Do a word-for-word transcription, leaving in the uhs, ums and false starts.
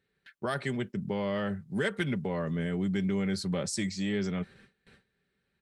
rocking with the bar, repping the bar, man. We've been doing this for about six years, and I'm